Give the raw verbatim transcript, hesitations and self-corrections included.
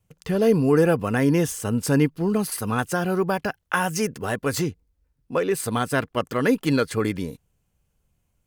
तथ्यलाई मोडेर बनाइने सनसनीपूर्ण समाचारहरूबाट आजित भएपछि मैले समाचारपत्र नै किन्न छोडिदिएँ।